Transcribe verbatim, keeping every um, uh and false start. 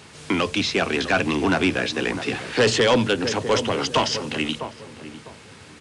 No quise arriesgar ninguna vida, Excelencia. Ese hombre nos ha puesto a los dos en ridículo.